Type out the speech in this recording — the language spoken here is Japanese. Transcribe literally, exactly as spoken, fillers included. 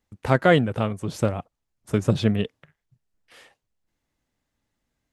高いんだ、多分そしたら。そういう刺身。